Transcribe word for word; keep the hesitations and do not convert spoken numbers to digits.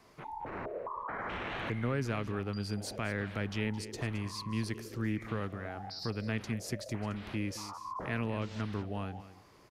The noise algorithm is inspired by James Tenney's Music three program for the nineteen sixty-one piece Analog Number One.